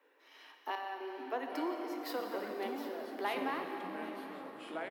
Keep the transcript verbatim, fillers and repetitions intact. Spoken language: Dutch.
Um, wat ik doe, is ik zorg dat ik mensen blij maak.